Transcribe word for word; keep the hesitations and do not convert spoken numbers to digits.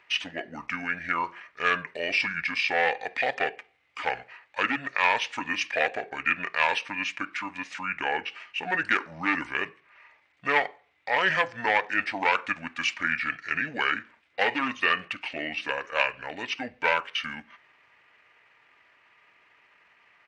to what we're doing here, and also you just saw a pop-up come. I didn't ask for this pop-up. I didn't ask for this picture of the three dogs, so I'm going to get rid of it. Now, I have not interacted with this page in any way other than to close that ad. Now, let's go back to